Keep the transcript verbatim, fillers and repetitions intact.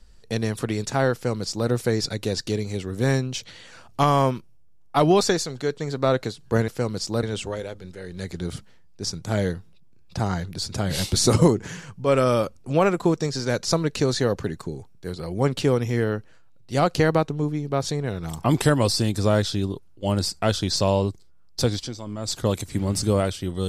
And then for the entire film, it's Leatherface, I guess, getting his revenge. Um, I will say some good things about it because Brandon Film, it's letting us right. I've been very negative this entire time, this entire episode. But uh, one of the cool things is that some of the kills here are pretty cool. There's a one kill in here. Do y'all care about the movie, about seeing it or no? I'm caring about seeing it because I actually want to, actually saw Texas Chainsaw Massacre like a few months ago. I actually really